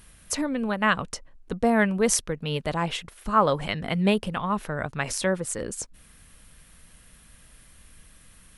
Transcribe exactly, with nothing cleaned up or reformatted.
Herman went out. The Baron whispered me that I should follow him and make an offer of my services.